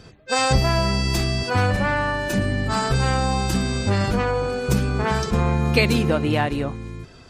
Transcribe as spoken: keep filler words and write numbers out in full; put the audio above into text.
Querido diario,